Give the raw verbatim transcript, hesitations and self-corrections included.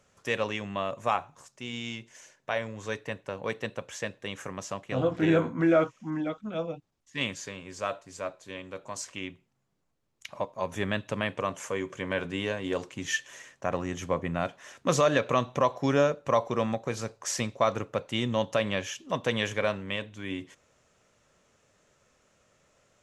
ter ali uma, vá, reti pá, uns oitenta, oitenta por cento da informação que ele Ah, me melhor, deu. melhor, melhor que nada. Sim, sim, exato, exato. E ainda consegui. Ob- Obviamente também, pronto, foi o primeiro dia e ele quis estar ali a desbobinar. Mas olha, pronto, procura, procura uma coisa que se enquadre para ti, não tenhas, não tenhas grande medo e